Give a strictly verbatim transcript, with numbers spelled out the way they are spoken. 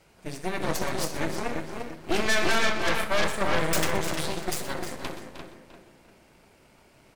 της Δήμητρας Αριστίδη είναι ένα ευχάριστο